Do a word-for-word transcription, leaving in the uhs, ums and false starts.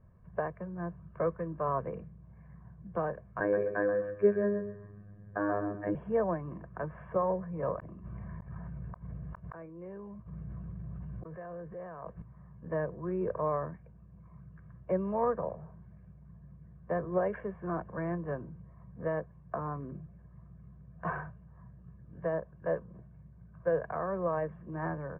back in that broken body. But I, I was given um, a healing, a soul healing. I knew without a doubt that we are immortal, that life is not random, that um, that that that our lives matter.